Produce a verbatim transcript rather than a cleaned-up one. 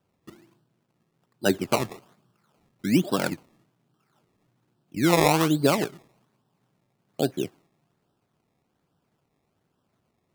like the topic. For you, friend, you're already going, aren't you?